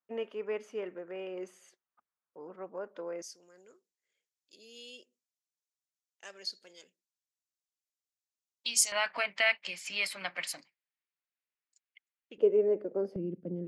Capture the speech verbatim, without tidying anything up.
Tiene que ver si el bebé es o robot o es humano, y abre su pañal. Y se da cuenta que sí es una persona. Y que tiene que conseguir pañales.